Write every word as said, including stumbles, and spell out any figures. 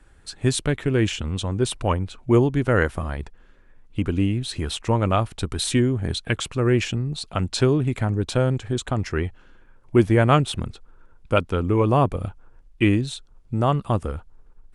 his speculations on this point will be verified. He believes he is strong enough to pursue his explorations until he can return to his country with the announcement that the Lualaba is none other